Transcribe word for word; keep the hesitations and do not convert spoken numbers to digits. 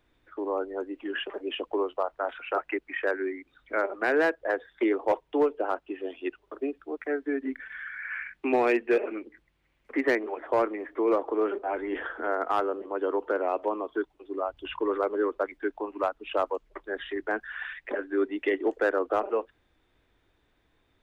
szólalni az Ifjúság és a Kolozsvár Társaság képviselői mellett. Ez fél hattól, tehát tizenhét harminctól kezdődik. Majd tizennyolc harminctól a Kolozsvári Állami Magyar Operában, a főkonzulátus, Kolozsvár Magyarországi főkonzulátusában partnerségben kezdődik egy opera gála,